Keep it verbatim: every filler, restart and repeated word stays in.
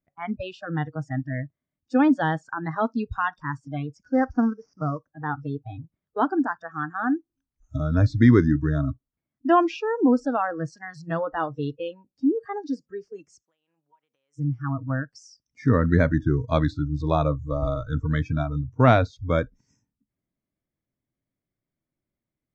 and Bayshore Medical Center, joins us on the Health U podcast today to clear up some of the smoke about vaping. Welcome, Doctor Han Han. Uh, nice to be with you, Brianna. Though I'm sure most of our listeners know about vaping, can you kind of just briefly explain what it is and how it works? Sure, I'd be happy to. Obviously, there's a lot of uh, information out in the press, but